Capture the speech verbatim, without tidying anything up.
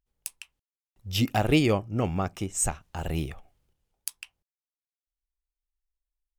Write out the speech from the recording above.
Ji ariyo nomaki saa ariyo.